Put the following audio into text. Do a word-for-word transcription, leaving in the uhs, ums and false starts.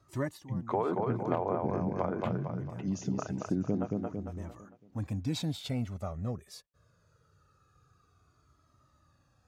In goldblauer Wald, in diesem ein silberner Never. When conditions change without notice,